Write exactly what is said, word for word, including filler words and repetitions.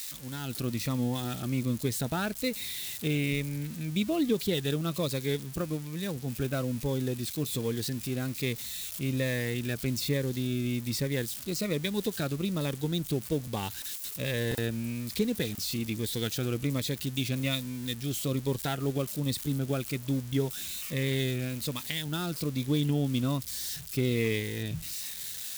un altro diciamo amico in questa parte. E vi voglio chiedere una cosa, che proprio vogliamo completare un po' il discorso, voglio sentire anche il, il pensiero di, di Xavier. Xavier, abbiamo toccato prima l'argomento Pogba. Eh, che ne pensi di questo calciatore? Prima c'è chi dice andiamo, è giusto riportarlo, qualcuno esprime qualche dubbio, eh, insomma è un altro di quei nomi, no? che